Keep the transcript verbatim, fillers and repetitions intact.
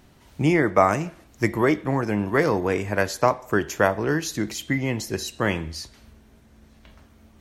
Nearby, the Great Northern Railway had a stop for travelers to experience the springs.